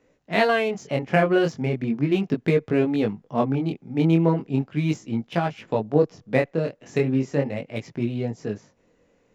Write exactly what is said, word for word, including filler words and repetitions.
Airlines and travellers may be willing to pay premium or mini minimum increase in charge for both better service and experiences